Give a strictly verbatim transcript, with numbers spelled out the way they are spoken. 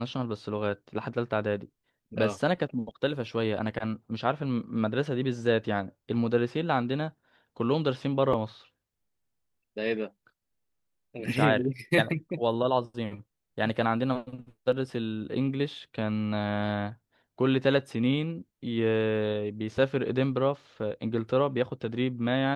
ناشونال بس لغات لحد تالتة اعدادي. اه. بس انا كانت مختلفة شوية، انا كان مش عارف المدرسة دي بالذات، يعني المدرسين اللي عندنا كلهم دارسين بره مصر. ده ايه ده؟ مش عارف، غريب يعني دي. والله العظيم. يعني كان عندنا مدرس الانجليش كان آه، كل ثلاث سنين ي... بيسافر ادنبرا في انجلترا، بياخد تدريب ما